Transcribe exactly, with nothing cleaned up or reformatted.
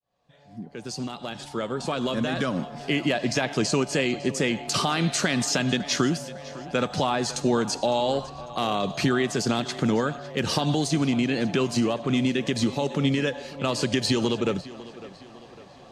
Because this will not last forever, so I love and that. And they don't. It, yeah, exactly. So it's a it's a time-transcendent truth that applies towards all uh, periods as an entrepreneur. It humbles you when you need it and builds you up when you need it, gives you hope when you need it, and also gives you a little bit of